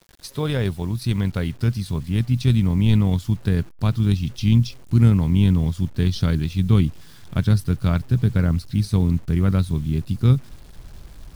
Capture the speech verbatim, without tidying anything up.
Istoria evoluției mentalității sovietice din o mie nouă sute patruzeci și cinci până în o mie nouă sute șaizeci și doi. Această carte, pe care am scris-o în perioada sovietică,